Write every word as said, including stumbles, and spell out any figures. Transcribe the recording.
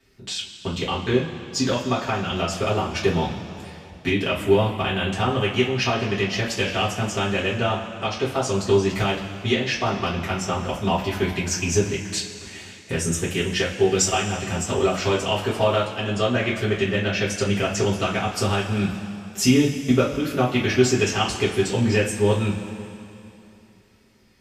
Und die Ampel sieht offenbar keinen Anlass für Alarmstimmung. Bild erfuhr, bei einer internen Regierungsschalte mit den Chefs der Staatskanzleien der Länder herrschte Fassungslosigkeit, wie entspannt man im Kanzleramt offenbar auf die Flüchtlingskrise blickt. Hessens Regierungschef Boris Rhein hatte Kanzler Olaf Scholz aufgefordert, einen Sondergipfel mit den Länderchefs zur Migrationslage abzuhalten. Ziel: überprüfen, ob die Beschlüsse des Herbstgipfels umgesetzt wurden.